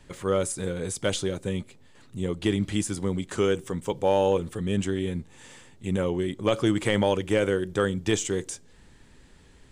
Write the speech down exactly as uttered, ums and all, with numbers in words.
For us, uh, especially, I think, you know, getting pieces when we could from football and from injury. And, you know, we luckily we came all together during district